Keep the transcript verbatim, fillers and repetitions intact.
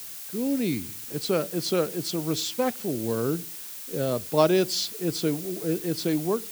Goonie. It's a it's a it's a respectful word, uh, but it's it's a it's a word.